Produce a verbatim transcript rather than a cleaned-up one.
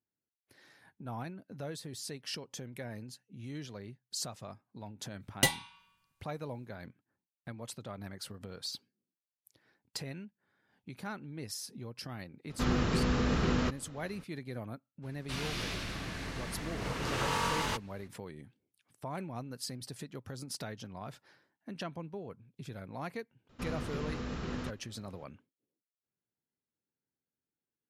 Nine, those who seek short-term gains usually suffer long-term pain. Play the long game and watch the dynamics reverse. Ten, you can't miss your train. It's yours, and it's waiting for you to get on it whenever you're ready. What's more, there's a lot of them waiting for you. Find one that seems to fit your present stage in life and jump on board. If you don't like it, get off early and go choose another one.